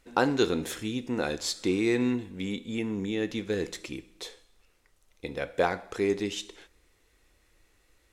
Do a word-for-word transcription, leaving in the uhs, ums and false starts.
anderen Frieden als den, wie ihn mir die Welt gibt. In der Bergpredigt